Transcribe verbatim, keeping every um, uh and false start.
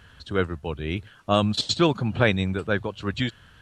to everybody, um, still complaining that they've got to reduce